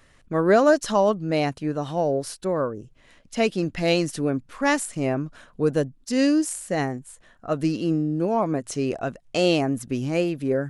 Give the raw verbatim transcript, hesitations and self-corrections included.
Marilla told Matthew the whole story, taking pains to impress him with a due sense of the enormity of Anne's behavior.